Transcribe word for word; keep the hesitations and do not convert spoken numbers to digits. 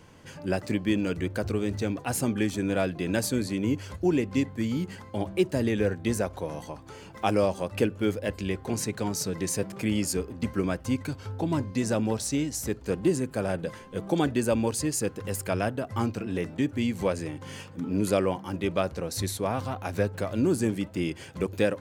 La tribune de quatre-vingtième Assemblée générale des Nations unies où les deux pays ont étalé leur désaccord. Alors, quelles peuvent être les conséquences de cette crise diplomatique? Comment désamorcer cette désescalade? Comment désamorcer cette escalade entre les deux pays voisins? Nous allons en débattre ce soir avec nos invités. Docteur